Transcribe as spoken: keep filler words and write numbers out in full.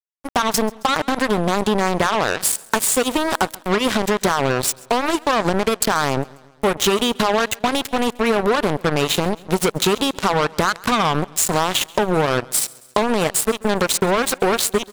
one thousand five hundred ninety-nine dollars, a saving of three hundred dollars, only for a limited time. For J D Power twenty twenty-three award information, visit j d power dot com slash awards. Only at Sleep Number stores or Sleep